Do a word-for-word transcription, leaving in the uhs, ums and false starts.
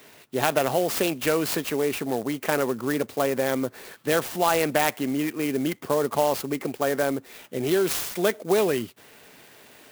You had that whole Saint Joe's situation where we kind of agree to play them. They're flying back immediately to meet protocol so we can play them. And here's Slick Willie